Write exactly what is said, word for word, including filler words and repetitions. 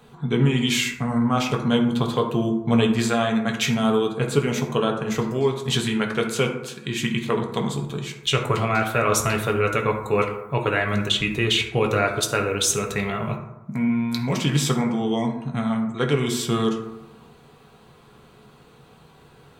de mégis másnak megmutatható, van egy design, megcsinálod, egyszerűen sokkal látványosabb volt, és ez így megtetszett, és így itt ragadtam azóta is. És akkor, ha már felhasználni felületek, akkor akadálymentesítés, hol találkoztál először a témával? Most így visszagondolva, legelőször